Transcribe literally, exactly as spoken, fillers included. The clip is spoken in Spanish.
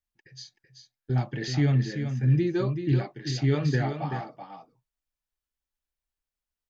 la presión de encendido y la presión de apagado.